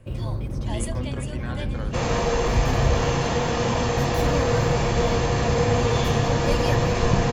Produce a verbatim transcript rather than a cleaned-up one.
L'incontro finale tra le